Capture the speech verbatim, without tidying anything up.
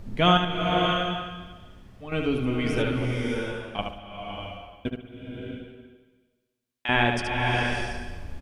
Gun, one of those movies that uh, ads.